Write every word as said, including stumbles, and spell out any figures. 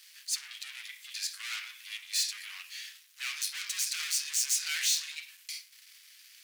So when you do need it, you just grab it and you stick it on. Now, this, what this does is this actually